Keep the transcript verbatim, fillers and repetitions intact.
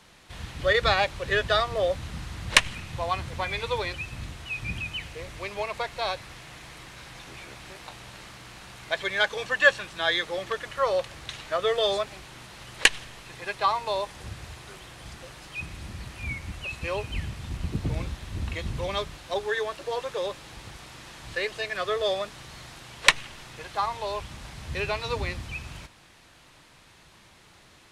Play it back, but hit it down low. If, I want, if I'm into the wind, okay, wind won't affect that. That's when you're not going for distance now, you're going for control. Now they're low. Just hit it down low. But still going, get, going out, out where you want the ball to go. Same thing, another low one. Hit it down low. Hit it under the wind.